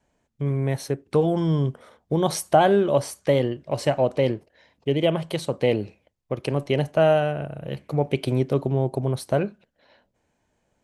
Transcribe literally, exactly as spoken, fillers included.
Me aceptó un, un hostal, hostel, o sea, hotel. Yo diría más que es hotel, porque no tiene esta, es como pequeñito como, como un hostal.